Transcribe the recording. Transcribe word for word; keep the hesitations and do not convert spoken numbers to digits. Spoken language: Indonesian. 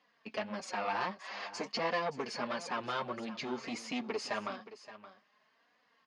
menyelesaikan masalah secara bersama-sama menuju visi bersama.